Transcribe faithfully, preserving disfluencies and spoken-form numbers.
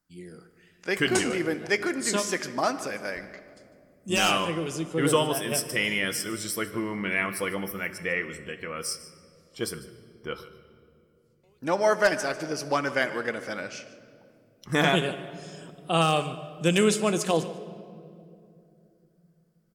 year. They couldn't, couldn't even. They couldn't do so, six months. I think. Yeah, no, I think it was. It was almost that, instantaneous. Yeah. It was just like boom, announced like almost the next day. It was ridiculous. Just ugh. No more events. After this one event, we're gonna finish. yeah. um, the newest one is called